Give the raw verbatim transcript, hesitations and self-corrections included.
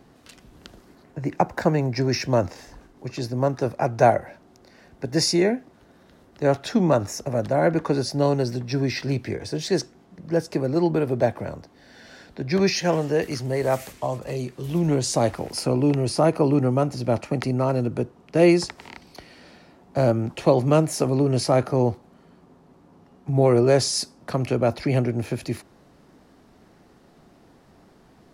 the upcoming Jewish month, which is the month of Adar. But this year, there are two months of Adar because it's known as the Jewish leap year. So just let's give a little bit of a background. The Jewish calendar is made up of a lunar cycle. So a lunar cycle, lunar month is about twenty-nine and a bit days. Um, twelve months of a lunar cycle, more or less, come to about three hundred fifty